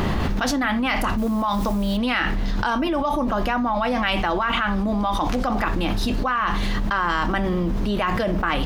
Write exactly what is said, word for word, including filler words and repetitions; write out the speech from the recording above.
เพราะฉะนั้นเนี่ยจากมุมมองตรงนี้เนี่ยไม่รู้ว่าคุณกอแก้วมองว่ายังไงแต่ว่าทางมุมมองของผู้กำกับเนี่ยคิดว่ามันดีด้าเกินไป